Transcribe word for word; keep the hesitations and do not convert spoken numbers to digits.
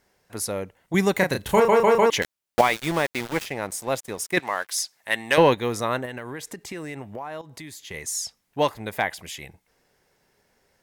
episode, we look at the toilet torture, why you might be wishing on celestial skid marks, and Noah goes on an Aristotelian wild deuce chase. Welcome to Fax Machine.